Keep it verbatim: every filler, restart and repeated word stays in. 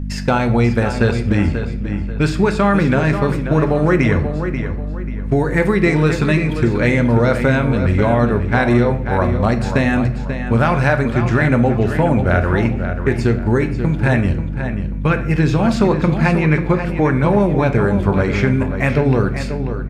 Skywave S S B, the Swiss Army knife of portable radio. For everyday listening to A M or F M in the yard or patio or on the nightstand without having to drain a mobile phone battery, it's a great companion. But it is also a companion equipped for NOAA weather information and alerts.